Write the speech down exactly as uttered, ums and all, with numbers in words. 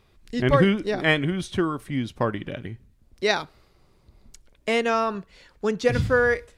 He's and part, who? Yeah. And who's to refuse Party Daddy? Yeah. And um, when Jennifer